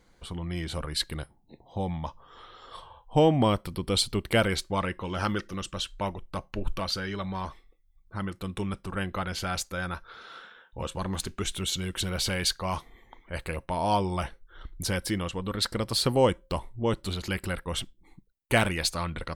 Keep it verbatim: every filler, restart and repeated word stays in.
se on ollut niin iso riskinen homma. Homma, että tu, tässä tuut kärjestä varikolle. Hamilton olisi päässyt paukuttaa puhtaaseen ilmaan. Hamilton tunnettu renkaiden säästäjänä. Olisi varmasti pystynyt sinne yksi neljä seitsemän, ehkä jopa alle. Se, että siinä olisi voitu riskerata se voitto. Voitto, että Leclerc olisi kärjestä undercutannut